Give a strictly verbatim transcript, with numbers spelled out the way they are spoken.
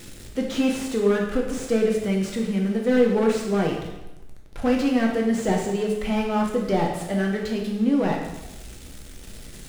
The chief steward put the state of things to him in the very worst light, pointing out the necessity of paying off the debts and undertaking new acts.